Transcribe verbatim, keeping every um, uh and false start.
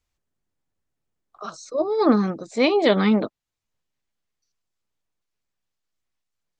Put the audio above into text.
あ、そうなんだ。全員じゃないんだ。